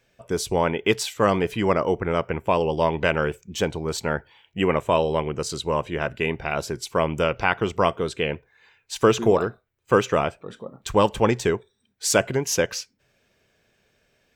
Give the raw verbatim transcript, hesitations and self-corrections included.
this one. It's from, if you want to open it up and follow along, Ben, or if, gentle listener, you want to follow along with us as well if you have Game Pass. It's from the Packers-Broncos game. It's first quarter, first drive, first quarter, twelve twenty-two, second and six.